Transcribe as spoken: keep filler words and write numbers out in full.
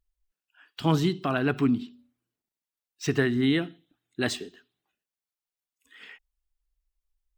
transite par la Laponie, c'est-à-dire la Suède.